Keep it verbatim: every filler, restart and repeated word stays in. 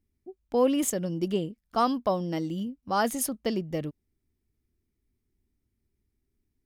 ಪೊಲೀಸರೊಂದಿಗೆ ಕಾಂಪೌಂಡ್‌ನಲ್ಲಿ ವಾಸಿಸುತ್ತಲಿದ್ದರು.